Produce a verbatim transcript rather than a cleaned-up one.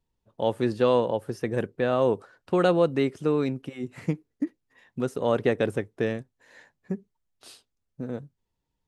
Office जाओ, office से घर पे आओ, थोड़ा बहुत देख लो इनकी। बस और क्या कर सकते हैं। हाँ,